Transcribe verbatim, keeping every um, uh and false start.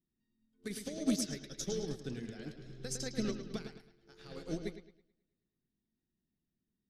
Before we take a tour of the New Land, let's take a look back at how it all began.